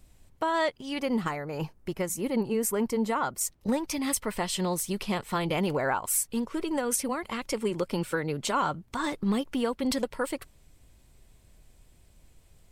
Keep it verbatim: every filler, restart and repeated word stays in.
But you didn't hire me because you didn't use LinkedIn Jobs. LinkedIn has professionals you can't find anywhere else, including those who aren't actively looking for a new job, but might be open to the perfect...